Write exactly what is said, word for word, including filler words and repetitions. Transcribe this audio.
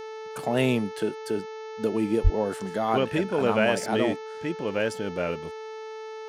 claim to, to that we get word from God. Well, people and, and have I'm asked like, me. People have asked me about it before.